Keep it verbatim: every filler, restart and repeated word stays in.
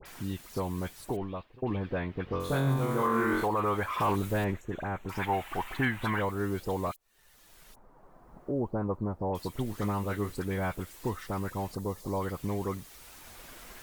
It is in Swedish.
gick som ett skållatroll helt enkelt. Och sen miljarder U S-dollar, då är vi halvvägs till Apples nivå på tusen miljarder U S-dollar. Och sen då som jag sa, så torsdagen andra augusti blev Apples första amerikanska börsbolaget att nå då